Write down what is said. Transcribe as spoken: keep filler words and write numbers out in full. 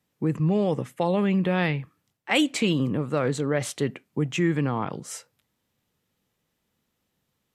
with more the following day. Eighteen of those arrested were juveniles.